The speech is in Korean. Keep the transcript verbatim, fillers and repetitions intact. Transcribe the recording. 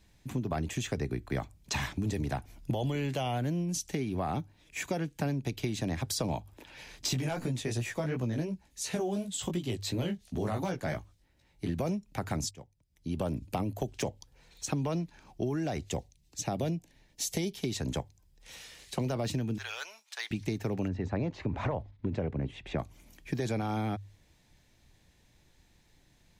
품도 많이 출시가 되고 있고요. 자, 문제입니다. 머물다는 스테이와 휴가를 타는 베케이션의 합성어. 집이나 근처에서 휴가를 보내는 새로운 소비 계층을 뭐라고 할까요? 일 번 바캉스 쪽, 이 번 방콕 쪽, 삼 번 올라이 쪽, 사 번 스테이케이션 쪽. 정답 아시는 분들은 저희 빅데이터로 보는 세상에 지금 바로 문자를 보내주십시오. 휴대전화